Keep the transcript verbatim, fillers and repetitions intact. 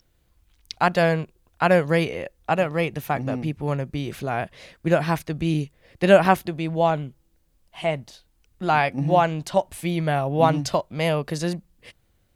I don't I don't rate it. I don't rate the fact mm. that people want to beef. Like, we don't have to be, they don't have to be one head, like mm-hmm. one top female, one mm. top male, because there's